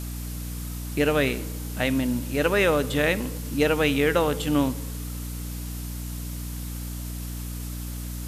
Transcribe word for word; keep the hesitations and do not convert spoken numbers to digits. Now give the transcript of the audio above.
ఇరవై I mean ఇరవయో అధ్యాయం ఇరవై ఏడో వచనం,